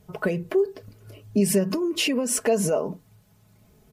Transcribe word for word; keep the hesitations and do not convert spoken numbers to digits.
капкой пот и задумчиво сказал: